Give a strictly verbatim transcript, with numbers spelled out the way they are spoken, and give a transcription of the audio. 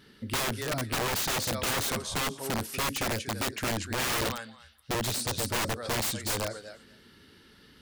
give, give ourselves a dose of hope for the future that the victory is won. We'll just look at other places where that